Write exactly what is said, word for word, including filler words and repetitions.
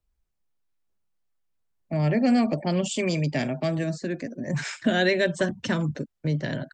まああれがなんか楽しみみたいな感じはするけどね。あれがザ・キャンプみたいな。